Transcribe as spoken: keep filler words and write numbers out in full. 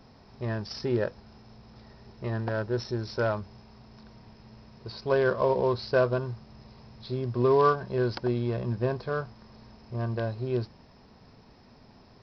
and see it. And uh, this is um, the Slayer zero zero seven. G. Bluer is the uh, inventor, and uh, he is